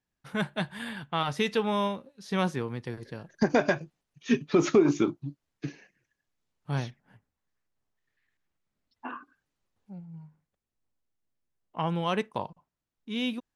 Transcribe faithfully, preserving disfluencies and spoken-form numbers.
あ、成長もしますよ、めちゃくちゃ。そうですよ。はい。うん、あの、あれか。営業